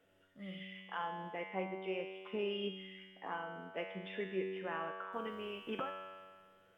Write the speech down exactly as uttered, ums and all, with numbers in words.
음. Um, they pay the G S T, um, they contribute to our economy. 이번